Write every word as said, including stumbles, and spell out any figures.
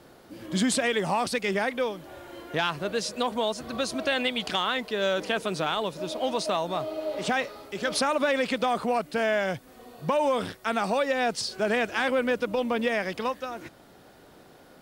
Dus u is eigenlijk hartstikke gek doen. Ja, dat is nogmaals, het is meteen niet meer krank. Uh, het gaat vanzelf, het is onvoorstelbaar. Ik, ga, ik heb zelf eigenlijk gedacht wat uh, Bauer en Ahoy, dat heet Erwin met de bonbonnière, klopt dat?